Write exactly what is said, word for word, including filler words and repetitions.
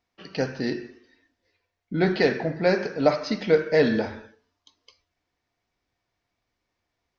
Kt, lequel complète l'article L.